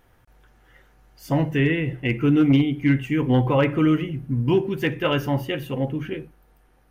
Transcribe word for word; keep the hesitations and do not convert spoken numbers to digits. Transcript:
Santé, économie, culture ou encore écologie, beaucoup de secteurs essentiels seront touchés.